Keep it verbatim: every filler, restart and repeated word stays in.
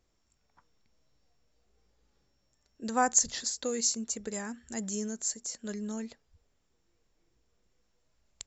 двадцать шестое сентября одиннадцать ноль ноль